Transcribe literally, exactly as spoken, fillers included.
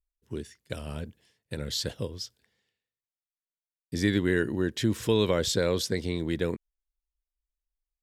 with God and ourselves is either we're we're too full of ourselves, thinking we don't